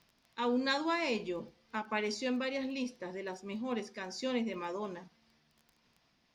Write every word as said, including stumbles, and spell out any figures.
Aunado a ello, apareció en varias listas de las mejores canciones de Madonna.